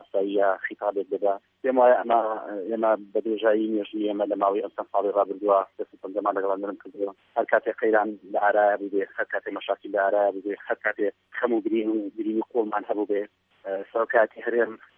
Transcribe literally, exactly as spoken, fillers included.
سایه خطابك بدا بما أنا أنا بدو جايين يجي أنا لما وي أصلا صار رابردوا بس الجماعة قبل منهم كذا هالكاتي قيران العراء بدي هالكاتي مشاكل العراء بدي هالكاتي خمو برين برين يقول مع هبو به سواء كاتي هرم